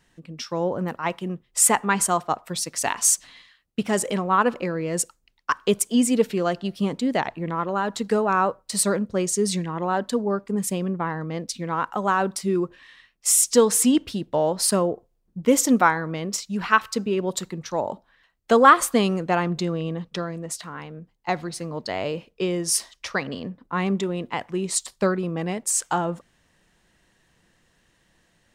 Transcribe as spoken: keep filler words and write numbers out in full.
control and that I can set myself up for success. Because in a lot of areas, it's easy to feel like you can't do that. You're not allowed to go out to certain places. You're not allowed to work in the same environment. You're not allowed to still see people. So this environment, you have to be able to control. The last thing that I'm doing during this time every single day is training. I am doing at least thirty minutes of